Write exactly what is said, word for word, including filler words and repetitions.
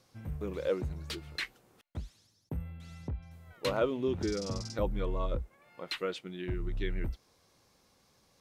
Literally everything is different. Well, having Luka uh, helped me a lot. My freshman year, we came here to